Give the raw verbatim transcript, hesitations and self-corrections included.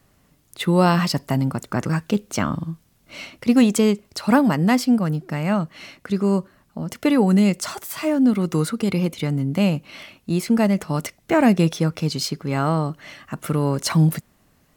좋아하셨다는 것과도 같겠죠. 그리고 이제 저랑 만나신 거니까요. 그리고 어, 특별히 오늘 첫 사연으로도 소개를 해드렸는데 이 순간을 더 특별하게 기억해 주시고요. 앞으로 정부